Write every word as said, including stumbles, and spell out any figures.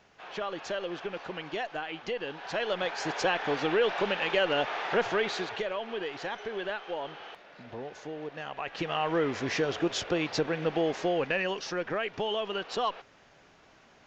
Charlie Taylor was going to come and get that. He didn't. Taylor makes the tackles. A real coming together. Referee says get on with it. He's happy with that one. Brought forward now by Kemar Roofe, who shows good speed to bring the ball forward. Then he looks for a great ball over the top.